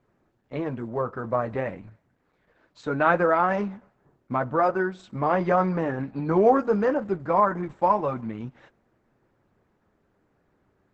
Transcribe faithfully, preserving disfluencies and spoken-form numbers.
and a worker by day. So neither I, my brothers, my young men, nor the men of the guard who followed me